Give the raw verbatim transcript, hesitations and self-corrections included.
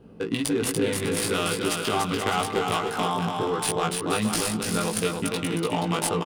The easiest thing is uh, just john mccaskill dot com forward slash links, and that'll take you to all my social